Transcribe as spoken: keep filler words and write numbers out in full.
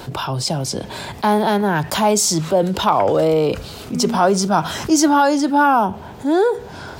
咆哮着。安安啊，开始奔跑哎，一直跑，一直跑，一直跑，一直跑。嗯，